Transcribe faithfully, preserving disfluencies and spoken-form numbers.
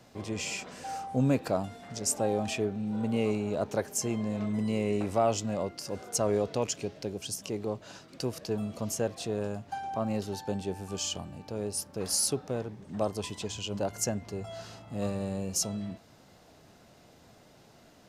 Gdzieś umyka, że staje on się mniej atrakcyjny, mniej ważny od, od całej otoczki, od tego wszystkiego. Tu w tym koncercie Pan Jezus będzie wywyższony. I to jest, to jest super. Bardzo się cieszę, że te akcenty e, są